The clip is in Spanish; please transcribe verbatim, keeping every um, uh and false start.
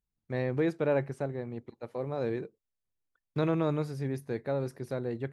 Me voy a esperar a que salga en mi plataforma de video. No, no, no, no sé si viste, cada vez que sale, yo